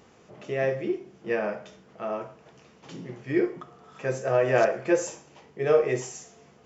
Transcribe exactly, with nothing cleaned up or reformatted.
K I V yeah uh keep in view cause uh yeah because you know it's